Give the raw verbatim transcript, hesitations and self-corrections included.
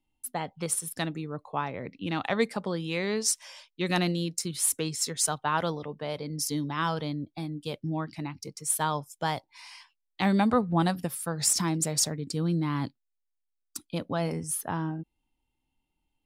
that this is going to be required. You know, every couple of years, you're going to need to space yourself out a little bit and zoom out and, and get more connected to self. But I remember one of the first times I started doing that, it was, uh,